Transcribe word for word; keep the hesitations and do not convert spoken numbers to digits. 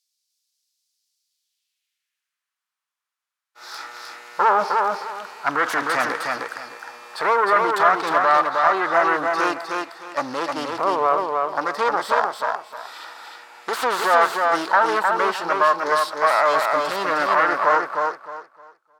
Hello, I'm Richard Kendrick. Today we're going to be talking about how you're going to take and make a bolo on the table saw. This is uh, the only information about this uh, is contained in an article